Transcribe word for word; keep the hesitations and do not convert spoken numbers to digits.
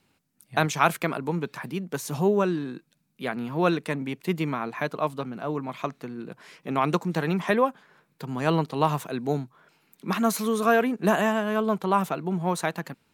انا مش عارف كام ألبوم بالتحديد، بس هو ال... يعني هو اللي كان بيبتدي مع الحياة الافضل من اول مرحله ال... انه عندكم ترانيم حلوه، طب ما يلا نطلعها في ألبوم، ما احنا صغيرين، لا يلا نطلعها في ألبوم. هو ساعتها كان